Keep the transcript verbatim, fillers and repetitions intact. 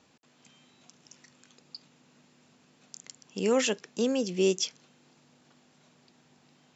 ежик и медведь